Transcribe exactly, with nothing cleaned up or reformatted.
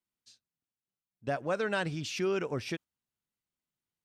that whether or not he should or should